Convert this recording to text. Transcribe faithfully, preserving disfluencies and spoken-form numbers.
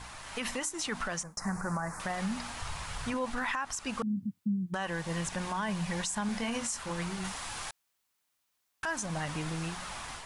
If this is your present temper, my friend, you will perhaps be glad to see a letter that has been lying here some days for you. Cousin, I believe.